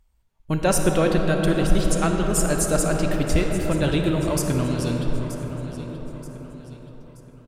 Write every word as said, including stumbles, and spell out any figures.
Und das bedeutet natürlich nichts anderes, als dass Antiquitäten von der Regelung ausgenommen sind.